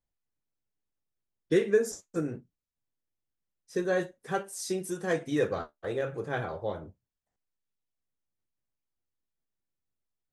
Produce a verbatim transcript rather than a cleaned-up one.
给 Vincent 现在他薪资太低了吧，应该不太好换。